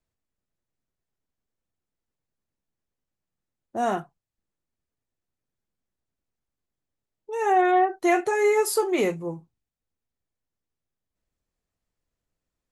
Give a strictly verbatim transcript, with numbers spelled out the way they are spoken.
Ah, é, tenta isso, amigo.